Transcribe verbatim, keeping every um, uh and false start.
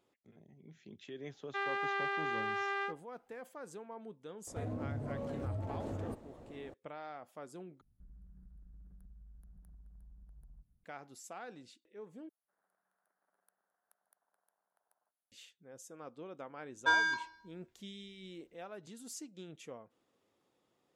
Enfim, tirem suas próprias conclusões. Eu vou até fazer uma mudança aqui na pauta, porque para fazer um Ricardo Salles, eu vi um né, senadora Damares Alves, em que ela diz o seguinte, ó.